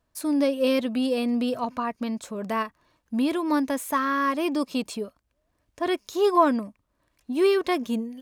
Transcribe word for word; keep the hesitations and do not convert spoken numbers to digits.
सुन्दै Airbnb apartment छोड्दा मेरो मन त साह्रै दुखी थियो, तर के गर्नु, यो एउटा घिन